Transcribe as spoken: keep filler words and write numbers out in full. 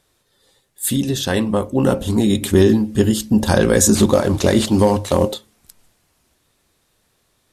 Viele scheinbar unabhängige Quellen berichten teilweise sogar im gleichen Wortlaut.